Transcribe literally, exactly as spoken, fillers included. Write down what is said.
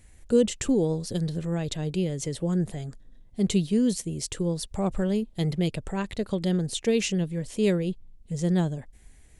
Good tools and the right ideas is one thing, and to use these tools properly and make a practical demonstration of your theory is another.